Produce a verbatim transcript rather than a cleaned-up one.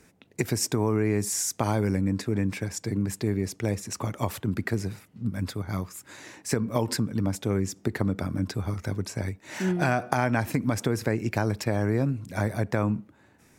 if a story is spiralling into an interesting, mysterious place, it's quite often because of mental health. So ultimately my stories become about mental health, I would say. Mm. Uh, and I think my stories are very egalitarian. I, I don't